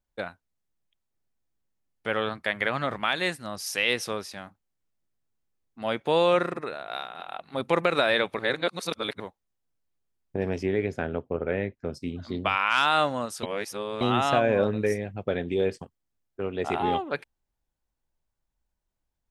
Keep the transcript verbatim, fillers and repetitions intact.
Ya. Pero los cangrejos normales, no sé, socio. Me Voy por, ah, me voy por verdadero, porque hay cosas de cangrejo. Déjeme decirle que está en lo correcto, sí, sí. Vamos, socio, ¿Quién sabe de vamos. dónde aprendió eso? Pero le sirvió. Ah,